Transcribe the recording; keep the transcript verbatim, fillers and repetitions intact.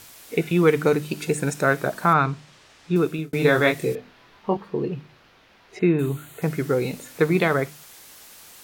if you were to go to keep chasing the stars dot com, you would be redirected, hopefully, to Pimp Your Brilliance. The redirect